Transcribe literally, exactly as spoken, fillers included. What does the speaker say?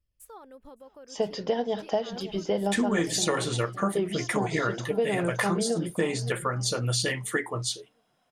Cette dernière tâche divisait Two-wave sources are perfectly coherent if they have a constant phase difference and the same frequency.